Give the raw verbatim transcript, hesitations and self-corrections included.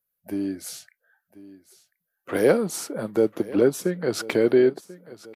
these these prayers, and that the blessing is carried